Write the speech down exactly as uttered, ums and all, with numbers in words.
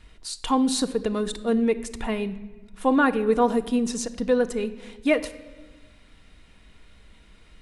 Tom suffered the most unmixed pain. For Maggie, with all her keen susceptibility, yet